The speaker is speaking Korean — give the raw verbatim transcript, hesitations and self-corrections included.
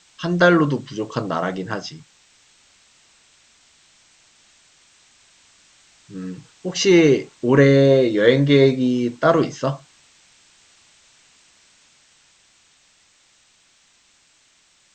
한 달로도 부족한 나라긴 하지. 음, 혹시 올해 여행 계획이 따로 있어?